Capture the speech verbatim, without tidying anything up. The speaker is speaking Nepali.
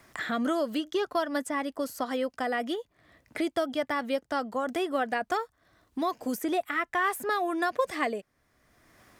हाम्रो विज्ञ कर्मचारीको सहयोगका लागि कृतज्ञता व्यक्त गर्दै गर्दा त म खुसीले आकाशमा उड्न पो थालेँ।